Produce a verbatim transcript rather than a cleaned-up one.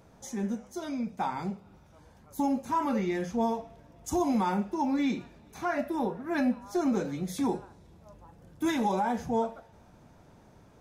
选的政党，从他们的演说充满动力、态度认真的领袖，对我来说。